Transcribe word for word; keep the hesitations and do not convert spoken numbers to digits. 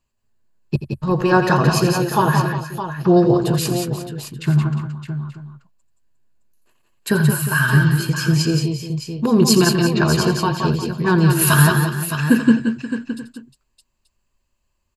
以后不要找一些话来拨我就行，就那种，就很烦，有些亲戚莫名其妙给你找一些话题，让你烦烦。